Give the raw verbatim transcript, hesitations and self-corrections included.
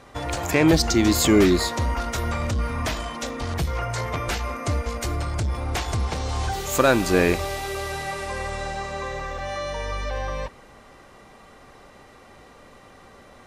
Famous T V series. Frenzy.